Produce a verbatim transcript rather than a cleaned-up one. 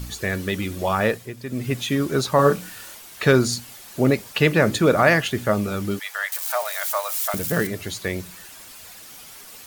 understand maybe why it, it didn't hit you as hard. Because when it came down to it, I actually found the movie very compelling. I found it, found it very interesting.